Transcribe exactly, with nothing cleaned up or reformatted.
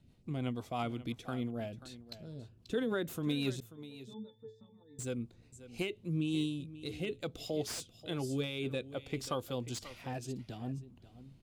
My number five would be Turning Red. Oh, yeah. Turning Red for me is for me is hit me it hit a pulse in a way that a Pixar film just hasn't done.